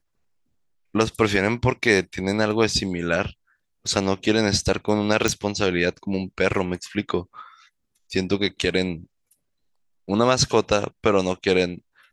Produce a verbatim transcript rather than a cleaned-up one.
Los prefieren porque tienen algo de similar. O sea, no quieren estar con una responsabilidad como un perro, me explico. Siento que quieren una mascota, pero no quieren